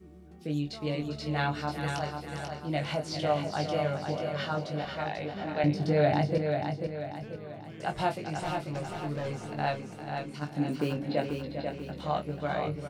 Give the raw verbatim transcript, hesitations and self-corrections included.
for you to be able to now have this, like, you know, headstrong idea of what, how to let go and when to do it. I think I think a perfect example of all those um, um, happening, being just a part of your growth.